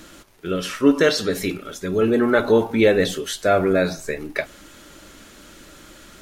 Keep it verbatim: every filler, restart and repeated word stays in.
Los routers vecinos devuelven una copia de sus tablas de encabezado.